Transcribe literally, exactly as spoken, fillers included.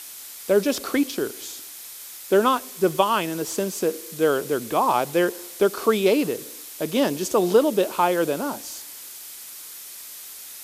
They're just creatures. They're not divine in the sense that they're, they're God. They're, they're created. Again, just a little bit higher than us.